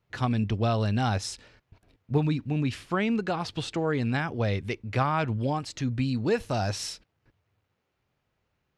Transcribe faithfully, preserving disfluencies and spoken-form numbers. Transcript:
come and dwell in us. When we when we frame the gospel story in that way, that God wants to be with us,